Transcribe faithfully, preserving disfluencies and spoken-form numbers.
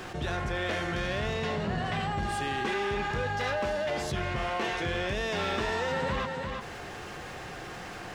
Bien t'aimer, s'il peut te supporter.